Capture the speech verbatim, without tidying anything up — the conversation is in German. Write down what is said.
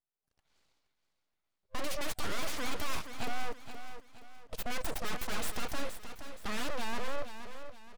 Und ich möchte auch weiter, ähm, ich möchte zwar zwei Städte einladen,